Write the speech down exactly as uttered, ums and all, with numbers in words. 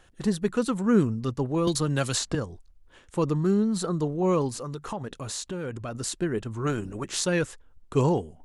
It is because of Rune that the worlds are never still. For the moons and the worlds and the comet are stirred by the spirit of Rune, which saith, Go.